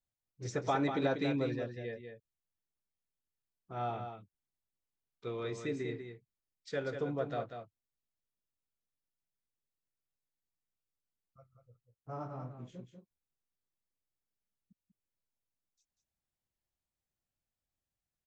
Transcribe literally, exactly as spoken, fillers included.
जिसे पानी पिलाते ही मर जाती है। हाँ, तो इसीलिए। चलो तुम बताओ। हाँ हाँ पूछो।